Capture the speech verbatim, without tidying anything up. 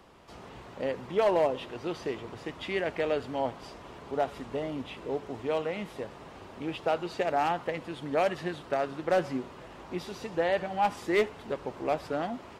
é, biológicas, ou seja, você tira aquelas mortes por acidente ou por violência, e o estado do Ceará está entre os melhores resultados do Brasil. Isso se deve a um acerto da população